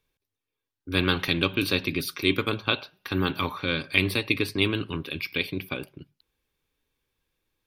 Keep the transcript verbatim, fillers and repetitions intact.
Wenn man kein doppelseitiges Klebeband hat, kann man auch äh, einseitiges nehmen und entsprechend falten.